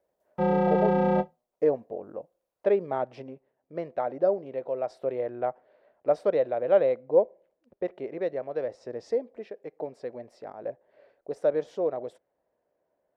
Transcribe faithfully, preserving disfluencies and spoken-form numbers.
un comodino e un pollo. Tre immagini mentali da unire con la storiella. La storiella ve la leggo perché, ripetiamo, deve essere semplice e conseguenziale. Questa persona, questo